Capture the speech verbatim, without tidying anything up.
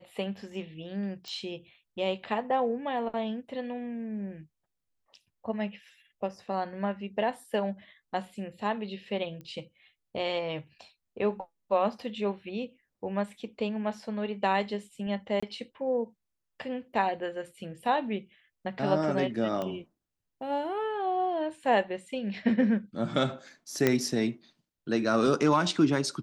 setecentos e vinte, e aí cada uma ela entra num, como é que posso falar? Numa vibração, assim, sabe? Diferente. É, eu gosto de ouvir umas que tem uma sonoridade, assim, até tipo cantadas, assim, sabe? Naquela Ah, legal. tonalidade. Ah, sabe, assim? Aham, sei, sei. Legal. Eu, eu acho que eu já escutei